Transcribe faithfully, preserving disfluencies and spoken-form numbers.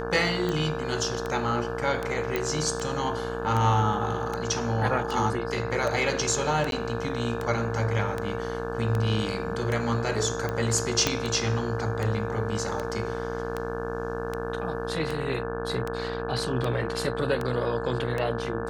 cappelli di una certa marca che resistono a, diciamo, a tempera- ai raggi solari di più di quaranta gradi, quindi dovremmo andare su cappelli specifici e non cappelli improvvisati. Ah, sì, sì, sì, sì, assolutamente. Se proteggono contro i raggi U V